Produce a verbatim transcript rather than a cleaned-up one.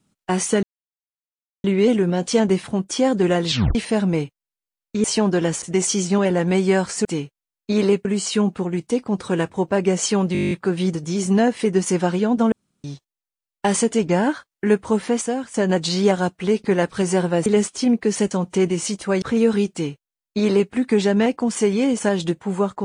a salué le maintien des frontières de l'Algérie fermées. L'issue de la décision est la meilleure solution. Il est solution pour lutter contre la propagation du Covid dix-neuf et de ses variants dans le pays. À cet égard, le professeur Sanadji a rappelé que la préservation, il estime que cette santé des citoyens est priorité. Il est plus que jamais conseillé et sage de pouvoir